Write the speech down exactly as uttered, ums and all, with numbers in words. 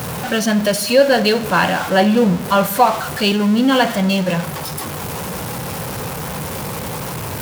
Representació de Déu Pare, la llum, el foc que il·lumina la tenebra.